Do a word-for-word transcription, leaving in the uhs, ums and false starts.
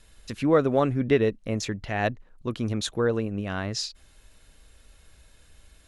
"If you are the one who did it," answered Tad, looking him squarely in the eyes.